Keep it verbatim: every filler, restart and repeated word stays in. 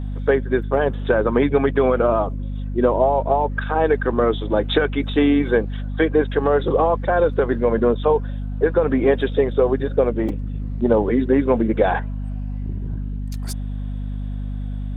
the face of this franchise. I mean, he's going to be doing, uh, you know, all all kind of commercials like Chuck E. Cheese and fitness commercials, all kind of stuff he's going to be doing. So it's going to be interesting. So we're just going to be, you know, he's, he's going to be the guy.